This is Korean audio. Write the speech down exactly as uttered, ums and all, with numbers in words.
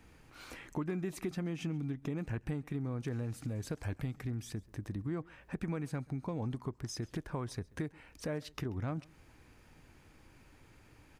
골든디스크에 참여해주시는 분들께는 달팽이 크림 원조 엘란스나에서 달팽이 크림 세트 드리고요. 해피머니 상품권 원두커피 세트, 타월 세트, 쌀 십 킬로그램